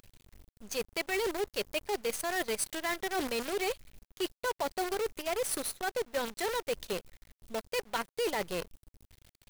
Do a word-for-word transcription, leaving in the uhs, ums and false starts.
ଯେତେବେଳେ ମୁଁ କେତେକ ଦେଶର ରେଷ୍ଟୁରାଣ୍ଟର ମେନୁରେ କୀଟ ପତଙ୍ଗରୁ ତିଆରି ସୁସ୍ୱାଦୁ ବ୍ୟଞ୍ଜନ ଦେଖେ, ମୋତେ ବାନ୍ତି ଲାଗେ।